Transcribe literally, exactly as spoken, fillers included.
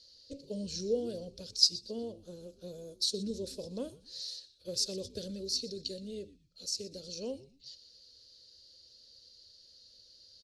En jouant et en participant à, à ce nouveau format, ça leur permet aussi de gagner assez d'argent.